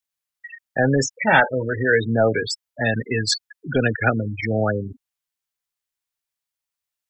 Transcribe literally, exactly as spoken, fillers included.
And this cat over here is noticed and is going to come and join